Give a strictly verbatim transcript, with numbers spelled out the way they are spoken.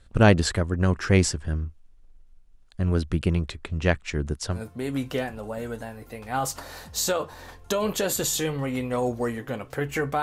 but I discovered no trace of him, and was beginning to conjecture that some maybe getting away with anything else. So don't just assume where you know where you're going to put your bag.